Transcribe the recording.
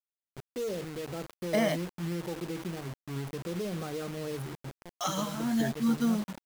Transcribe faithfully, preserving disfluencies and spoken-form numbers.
で学生が入国できないということで、まあ、やむを得ず。ああ、なるほど。